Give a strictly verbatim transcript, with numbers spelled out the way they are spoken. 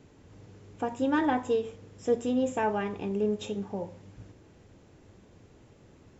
Fatimah Lateef Surtini Sarwan and Lim Cheng Hoe